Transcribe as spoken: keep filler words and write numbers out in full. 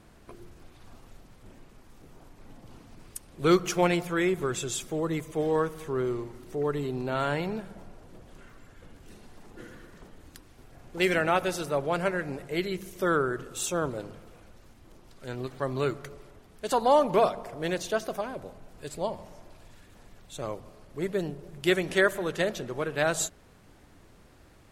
Luke twenty-three, verses forty-four through forty-nine. Believe it or not, this is the one hundred eighty-third sermon in, from Luke. It's a long book. I mean, it's justifiable. It's long. So we've been giving careful attention to what it has